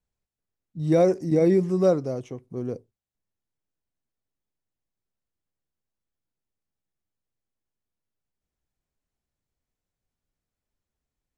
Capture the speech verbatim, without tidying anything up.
Ya, yayıldılar daha çok böyle.